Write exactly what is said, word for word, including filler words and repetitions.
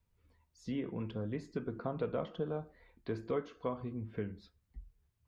Siehe unter Liste bekannter Darsteller des deutschsprachigen Films.